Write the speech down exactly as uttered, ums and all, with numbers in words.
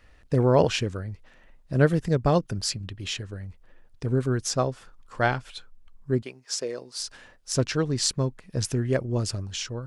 They were all shivering, and everything about them seemed to be shivering. The river itself, craft, rigging, sails, such early smoke as there yet was on the shore.